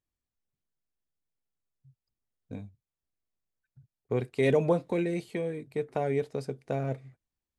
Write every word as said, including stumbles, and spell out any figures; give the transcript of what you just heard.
Sí. Porque era un buen colegio y que estaba abierto a aceptar.